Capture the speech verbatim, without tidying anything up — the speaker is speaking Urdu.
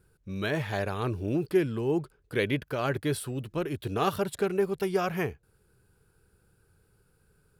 میں حیران ہوں کہ لوگ کریڈٹ کارڈ کے سود پر اتنا خرچ کرنے کو تیار ہیں۔